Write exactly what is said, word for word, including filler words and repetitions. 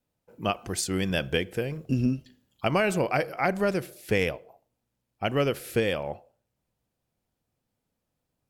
not pursuing that big thing, mm-hmm. I might as well, I, I'd rather fail. I'd rather fail